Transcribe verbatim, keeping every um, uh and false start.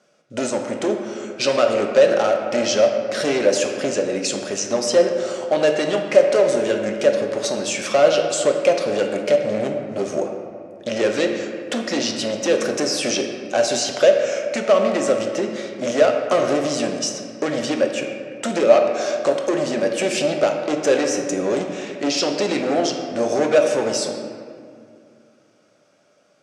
Deux ans plus tôt, Jean-Marie Le Pen a déjà créé la surprise à l'élection présidentielle en atteignant quatorze virgule quatre pour cent des suffrages, soit quatre virgule quatre millions de voix. Il y avait toute légitimité à traiter ce sujet, à ceci près que parmi les invités, il y a un révisionniste, Olivier Mathieu. Tout dérape quand Olivier Mathieu finit par étaler ses théories et chanter les louanges de Robert Forisson.